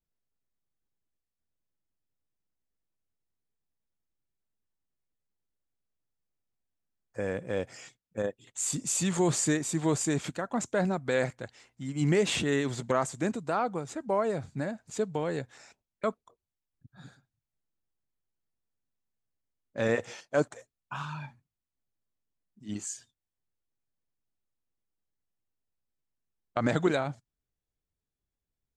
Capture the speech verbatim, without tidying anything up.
É, é, é. Se, se você se você ficar com as pernas abertas e, e mexer os braços dentro d'água, você boia, né? Você boia. É, o- é, é o- ah, isso. Para mergulhar.